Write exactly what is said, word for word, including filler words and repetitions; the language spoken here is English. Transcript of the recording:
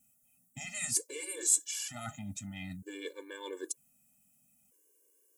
It is, it is shocking to me the amount of attention